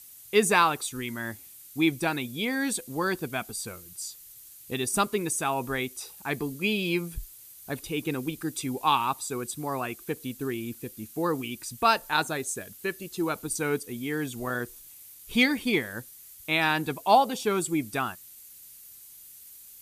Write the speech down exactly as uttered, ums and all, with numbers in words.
is Alex Reamer. We've done a year's worth of episodes. It is something to celebrate. I believe I've taken a week or two off, so it's more like fifty-three, fifty-four weeks. But as I said, fifty-two episodes, a year's worth. Here, here. And of all the shows we've done,